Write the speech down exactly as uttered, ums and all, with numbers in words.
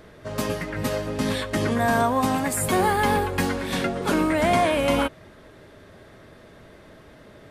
And I wanna stop.